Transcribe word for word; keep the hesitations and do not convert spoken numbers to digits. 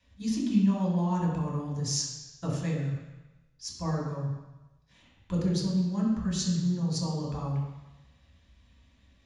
You think you know a lot about all this affair, Spargo, but there's only one person who knows all about it.